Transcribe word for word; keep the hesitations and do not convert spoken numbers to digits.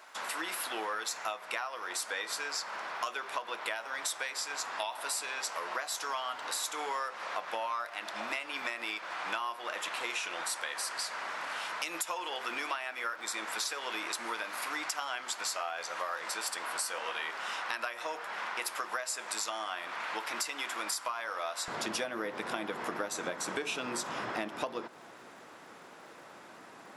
Three floors of gallery spaces, other public gathering spaces, offices, a restaurant, a store, a bar, and many, many novel educational spaces. In total, the new Miami Art Museum facility is more than three times the size of our existing facility, and I hope its progressive design will continue to inspire us to generate the kind of progressive exhibitions and public